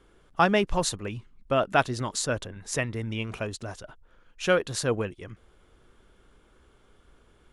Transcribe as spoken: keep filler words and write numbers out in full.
I may possibly, but that is not certain, send in the enclosed letter. Show it to Sir William.